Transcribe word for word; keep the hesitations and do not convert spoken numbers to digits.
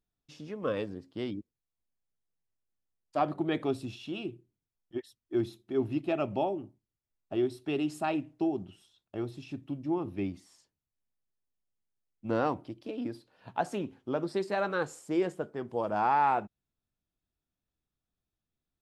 Assisti demais, velho. Que isso. Sabe como é que eu assisti? Eu, eu, eu vi que era bom, aí eu esperei sair todos. Aí eu assisti tudo de uma vez. Não, que que é isso? Assim, lá não sei se era na sexta temporada.